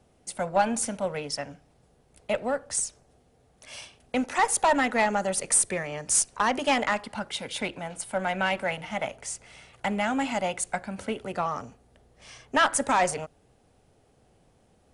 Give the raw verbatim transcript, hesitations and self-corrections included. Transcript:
for one simple reason. It works. Impressed by my grandmother's experience, I began acupuncture treatments for my migraine headaches, and now my headaches are completely gone. Not surprisingly,